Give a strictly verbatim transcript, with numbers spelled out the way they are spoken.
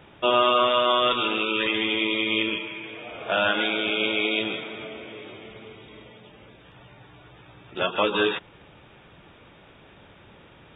الضالين آمين. لقد